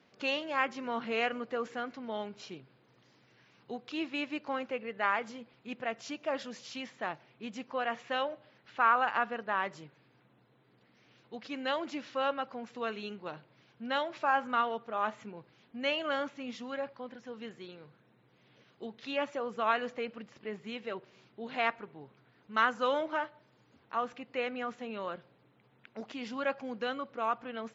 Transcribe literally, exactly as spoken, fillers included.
Quem há de morrer no teu santo monte? O que vive com integridade e pratica a justiça e de coração fala a verdade. O que não difama com sua língua, não faz mal ao próximo, nem lança injúria contra o seu vizinho. O que a seus olhos tem por desprezível, o réprobo, mas honra aos que temem ao Senhor. O que jura com o dano próprio e não